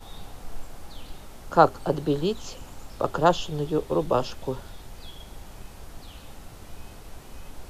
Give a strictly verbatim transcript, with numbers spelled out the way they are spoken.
Как отбелить покрашенную рубашку?